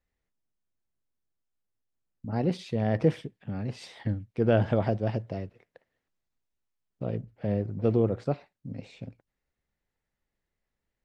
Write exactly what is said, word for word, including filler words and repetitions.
معلش هتفرق، معلش. كده واحد واحد تعادل. طيب آه، ده دورك صح؟ ماشي.